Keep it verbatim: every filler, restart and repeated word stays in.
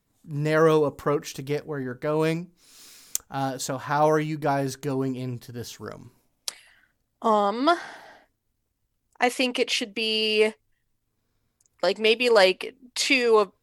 narrow approach to get where you're going. Uh, so how are you guys going into this room? Um, I think it should be like maybe like two of